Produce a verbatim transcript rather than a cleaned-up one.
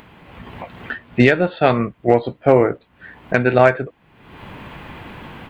The other son was a poet, and delighted